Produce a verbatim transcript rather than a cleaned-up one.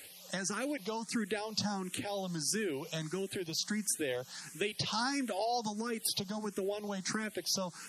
as I would go through downtown Kalamazoo and go through the streets there, they timed all the lights to go with the one-way traffic. So